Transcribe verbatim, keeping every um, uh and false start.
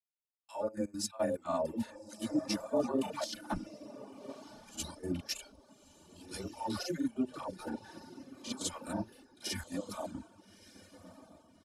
Havanın sahibi aldım. Bütün uçağı başladım. Sonra düştü. Yılları korkunç bir hudut kaldı. İşte sonra dışarıya kaldım.